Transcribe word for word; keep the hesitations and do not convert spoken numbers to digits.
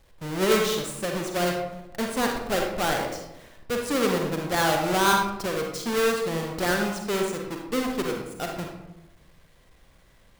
Gracious, said his wife, and sat quite quiet. But Suleiman bin Daud laughed till the tears ran down his face at the impudence of the